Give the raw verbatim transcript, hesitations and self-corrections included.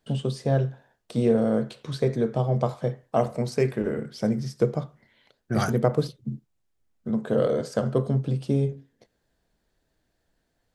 sociale qui, euh, qui pousse à être le parent parfait, alors qu'on sait que ça n'existe pas et ce Ouais. n'est pas possible. Donc, euh, c'est un peu compliqué